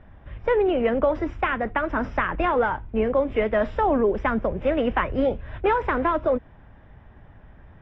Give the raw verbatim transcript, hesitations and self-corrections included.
这名女员工是吓得当场傻掉了。女员工觉得受辱，向总经理反映，没有想到总。